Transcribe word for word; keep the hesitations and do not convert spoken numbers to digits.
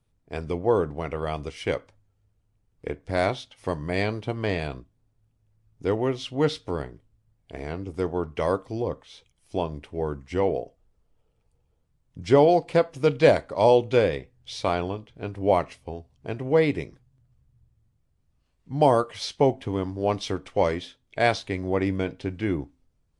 And the word went around the ship. It passed from man to man. There was whispering. And there were dark looks, flung toward Joel. Joel kept the deck all day, silent and watchful, and waiting. Mark spoke to him once or twice, asking what he meant to do.